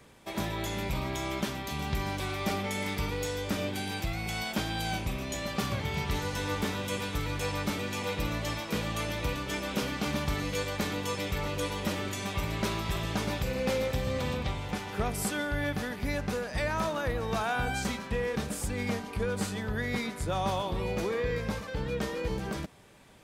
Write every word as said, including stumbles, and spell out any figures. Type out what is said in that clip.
Across the river hit the L A line. She didn't see it 'cause she reads all the way.